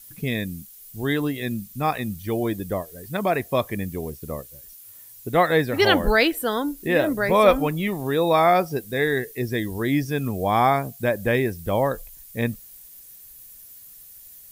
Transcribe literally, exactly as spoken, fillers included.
you can really in, not enjoy the dark days. Nobody fucking enjoys the dark days. The dark days are hard. You can hard. embrace them. You yeah, can embrace but them. When you realize that there is a reason why that day is dark, and